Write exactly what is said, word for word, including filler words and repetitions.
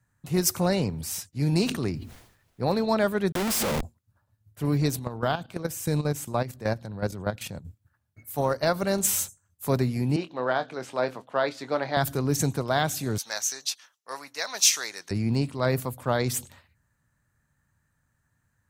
his claims uniquely, the only one ever to do so, through his miraculous, sinless life, death, and resurrection. For evidence for the unique, miraculous life of Christ, you're going to have to listen to last year's message where we demonstrated the unique life of Christ